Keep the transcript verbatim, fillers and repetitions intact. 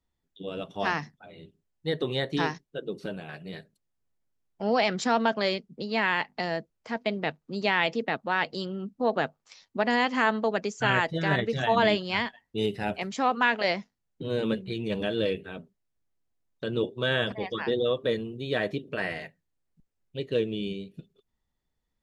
ตัวละครไปค่ะเนี่ยตรงเนี้ยที่ค่ะสนุกสนานเนี่ยโอ้แอมชอบมากเลยนิยายเอ่อถ้าเป็นแบบนิยายที่แบบว่าอิงพวกแบบวัฒนธรรมประวัติอ่าศาสตร์ใช่การวิใช่เคราะห์อะมีครับไรอย่างเงี้ยมีครับแอมชอบมากเลยเออมันอิงอย่างนั้นเลยครับสนุกมากใช่ผมบอกได้เลยค่ะว่าเป็นนิยายที่แปลกไม่เคยมี